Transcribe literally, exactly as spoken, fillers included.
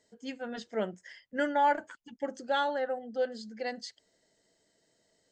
ativa, mas pronto. No norte de Portugal eram donos de grandes